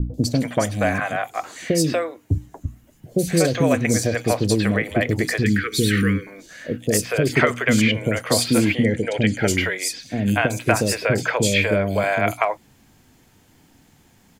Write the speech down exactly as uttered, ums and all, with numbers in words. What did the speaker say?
points there, Hannah. So, so first of all, I think this is impossible to remake because it comes from it's a co-production across a few Nordic countries, and that is a culture where our